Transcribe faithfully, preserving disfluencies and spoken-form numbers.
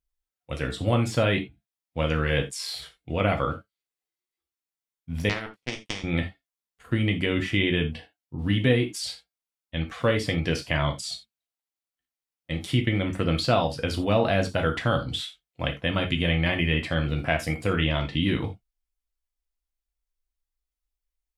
whether it's one site, whether it's whatever, they're taking pre-negotiated rebates and pricing discounts and keeping them for themselves, as well as better terms. Like, they might be getting ninety-day terms and passing thirty on to you.